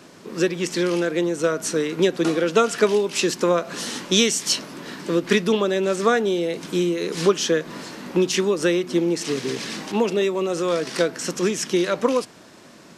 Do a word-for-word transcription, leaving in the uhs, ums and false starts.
зарегистрированной организации, нету ни гражданского общества, есть вот придуманное название и больше ничего за этим не следует. Можно его назвать как социологический опрос.